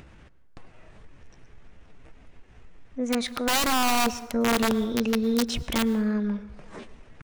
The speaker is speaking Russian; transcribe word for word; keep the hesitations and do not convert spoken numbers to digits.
Зашкварные истории Ильич про маму.